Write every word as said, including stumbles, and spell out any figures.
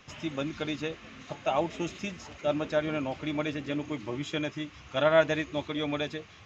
થી બંધ કરી છે। ફક્ત આઉટસોર્સથી જ કર્મચારીઓને નોકરી મળે છે, જેનું કોઈ ભવિષ્ય નથી। કરાર આધારિત નોકરીઓ મળે છે।